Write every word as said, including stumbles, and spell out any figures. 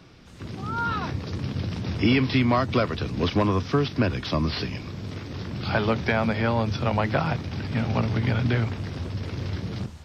E M T Mark Leverton was one of the first medics on the scene. I looked down the hill and said, oh, my God, you know, what are we going to do?